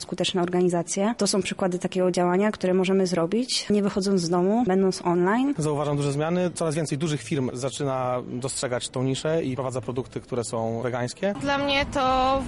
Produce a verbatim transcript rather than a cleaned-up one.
skuteczne organizacje. To są przykłady takiego działania, które możemy zrobić, nie wychodząc z domu, będąc online. Zauważam duże zmiany. Coraz więcej dużych firm zaczyna dostrzegać tą niszę i wprowadza produkty, które są wegańskie. Dla mnie to